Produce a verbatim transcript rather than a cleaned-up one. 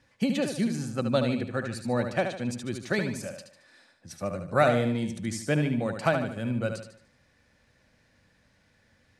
He just uses the money to purchase more attachments to his training set. His father Brian needs to be spending more time with him, but...